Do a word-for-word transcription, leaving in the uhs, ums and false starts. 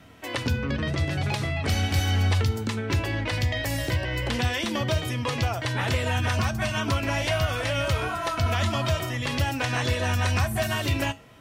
Ngai mobeti mbonda nalela na ngapena mbonda yo yo. Ngai mobeti lindanda nalela na ngapena linda.